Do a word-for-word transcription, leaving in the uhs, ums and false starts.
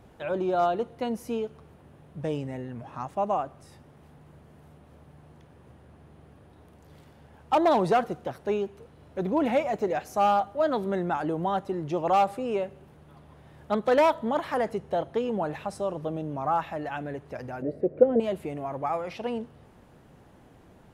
عليا للتنسيق بين المحافظات. أما وزارة التخطيط تقول هيئة الإحصاء ونظم المعلومات الجغرافية انطلاق مرحلة الترقيم والحصر ضمن مراحل عمل التعداد السكاني ألفين وأربعة وعشرين.